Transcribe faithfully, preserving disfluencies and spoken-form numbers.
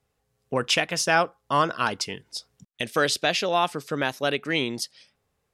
or check us out on iTunes. And for a special offer from Athletic Greens,